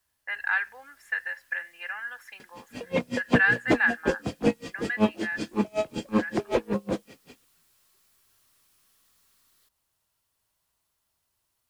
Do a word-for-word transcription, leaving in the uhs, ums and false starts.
Del álbum se desprendieron los singles "Detrás del alma", "No me digas" y "Corazón".